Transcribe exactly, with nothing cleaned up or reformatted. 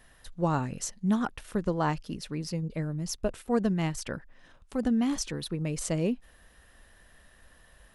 Wise, not for the lackeys, resumed Aramis, but for the master. For the masters, we may say.